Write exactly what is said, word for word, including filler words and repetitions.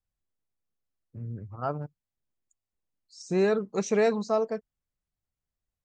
हम्म, हाँ भाई। शेर श्रेयस घोषाल का